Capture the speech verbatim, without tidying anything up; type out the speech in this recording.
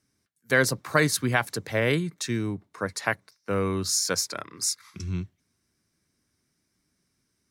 there's a price we have to pay to protect those systems. Mm-hmm.